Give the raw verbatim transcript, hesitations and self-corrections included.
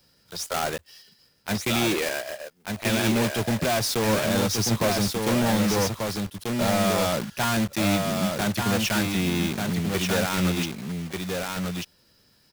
Estate. Anche Estate. lì, eh, anche è, lì è molto complesso, è, è la stessa cosa in tutto il mondo, la cosa in tutto il mondo. Uh, tanti, uh, tanti commercianti, tanti commercianti grideranno, grideranno